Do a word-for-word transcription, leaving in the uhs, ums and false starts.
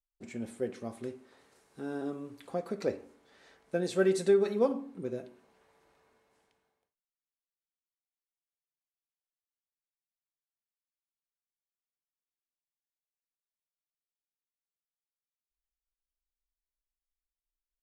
in a fridge roughly, um, quite quickly. Then it's ready to do what you want with it.